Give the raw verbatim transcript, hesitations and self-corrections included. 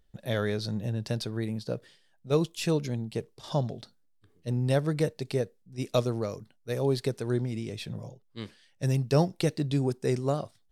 areas and, and intensive reading stuff, those children get pummeled and never get to get the other road. They always get the remediation road. Mm. And they don't get to do what they love.